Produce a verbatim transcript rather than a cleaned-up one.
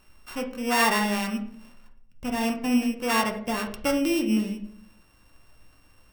How glad I am that I am only glad of that, believe me.